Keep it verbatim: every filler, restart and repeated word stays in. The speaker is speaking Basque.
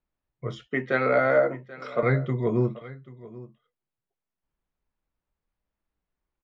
Ospitalean jarraituko dut.